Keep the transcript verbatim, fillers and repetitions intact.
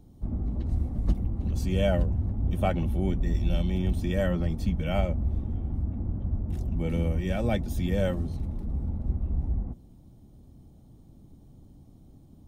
A Sierra, if I can afford that, you know what I mean? Them Sierras ain't cheap at all. But uh, yeah, I like the Sierras.